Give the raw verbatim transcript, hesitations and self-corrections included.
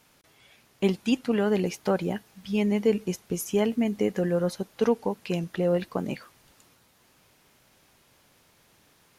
El título de la historia viene del especialmente doloroso truco que empleó el conejo.